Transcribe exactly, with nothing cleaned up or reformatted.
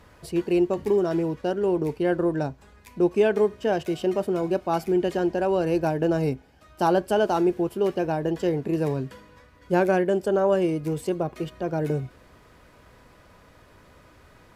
ही train पकडून आम्ही उतरलो डोकयार्ड रोडला। डोकयार्ड रोडच्या स्टेशनपासून अवघ्या पाच मिनिटाच्या अंतरावर हे गार्डन आहे। चालत चालत आम्ही पोचलो त्या गार्डनच्या एंट्रीजवळ। ह्या गार्डनचं नाव आहे जोसेफ बाप्टिस्टा गार्डन।